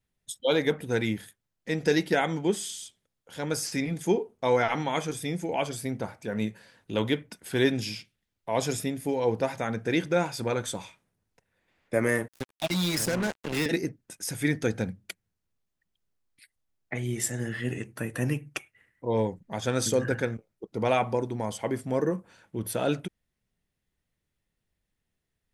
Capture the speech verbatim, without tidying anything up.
السؤال اجابته تاريخ. انت ليك يا عم بص، خمس سنين فوق او يا عم عشر سنين فوق وعشر سنين تحت يعني. لو جبت في رينج عشر سنين فوق او تحت عن التاريخ ده هحسبها لك صح. تمام. اي سنة غرقت سفينة تايتانيك؟ اي سنة غير التايتانيك؟ اه عشان السؤال ده كان كنت بلعب برضو مع اصحابي في مرة واتسألته.